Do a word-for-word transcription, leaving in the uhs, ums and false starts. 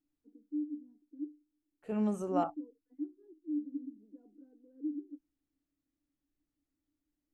Kırmızılar.